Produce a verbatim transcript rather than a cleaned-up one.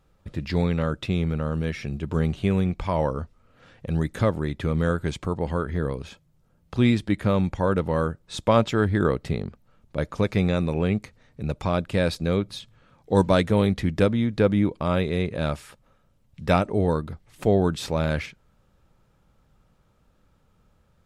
to join our team in our mission to bring healing power and recovery to America's Purple Heart heroes, please become part of our Sponsor a Hero team by clicking on the link in the podcast notes or by going to www.iaf.org forward slash